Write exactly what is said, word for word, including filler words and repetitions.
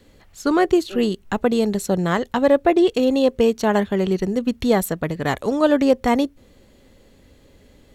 சுமதி ஸ்ரீ அப்படி என்று சொன்னால் அவர் எப்படி ஏனைய பேச்சாளர்களிலிருந்து வித்தியாசப்படுகிறார்? உங்களுடைய தனி